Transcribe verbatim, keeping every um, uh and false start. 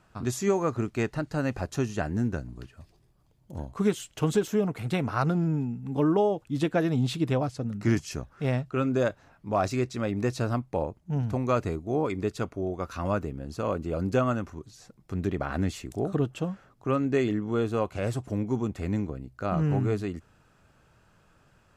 근데 수요가 그렇게 탄탄하게 받쳐주지 않는다는 거죠. 어. 그게 전세 수요는 굉장히 많은 걸로 이제까지는 인식이 되어 왔었는데. 그렇죠. 예. 그런데 뭐 아시겠지만 임대차 삼 법 음. 통과되고 임대차 보호가 강화되면서 이제 연장하는 분들이 많으시고. 그렇죠. 그런데 일부에서 계속 공급은 되는 거니까 음. 거기에서 일